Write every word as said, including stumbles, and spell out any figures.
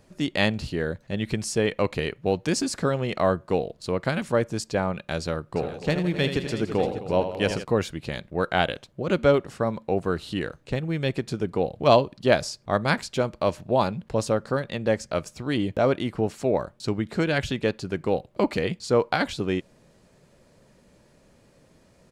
the end here, and you can say, okay, well, this is currently our goal. So I'll kind of write this down as our goal. Can we make it to the goal? Well, yes, of course we can. We're at it. What about from over here? Can we make it to the goal? Well, yes. Our max jump of one plus our current index of three, that would equal four. So we could actually get to the goal. Okay, so actually,